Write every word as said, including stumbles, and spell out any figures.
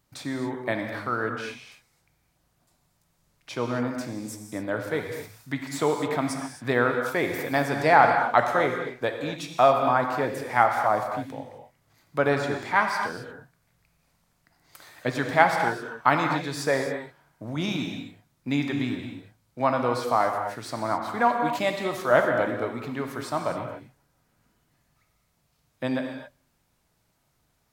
to and encourage children and teens in their faith. So it becomes their faith. And as a dad, I pray that each of my kids have five people. But as your pastor, as your pastor, I need to just say, we need to be one of those five for someone else. We don't, we can't do it for everybody, but we can do it for somebody. And